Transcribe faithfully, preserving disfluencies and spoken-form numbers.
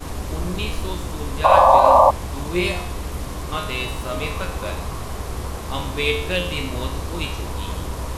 उन्नीस सौ सतुंजा च दे समय तक अंबेडकर की मौत हो चुकी।